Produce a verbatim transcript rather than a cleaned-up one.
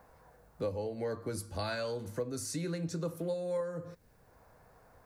The homework was piled from the ceiling to the floor.